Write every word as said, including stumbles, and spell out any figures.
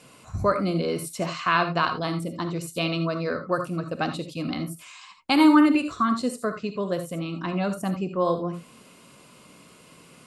important it is to have that lens and understanding when you're working with a bunch of humans. And I want to be conscious for people listening. I know some people will